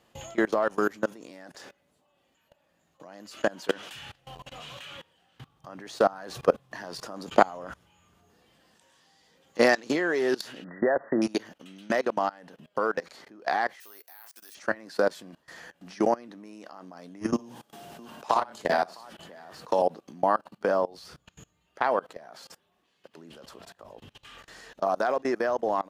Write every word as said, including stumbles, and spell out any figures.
Here's our version of the ant. Ryan Spencer. Undersized, but has tons of power. And here is Jesse Megamind Burdick, who actually, after this training session, joined me on my new podcast called Mark Bell's Powercast. I believe that's what it's called. Uh, that'll be available on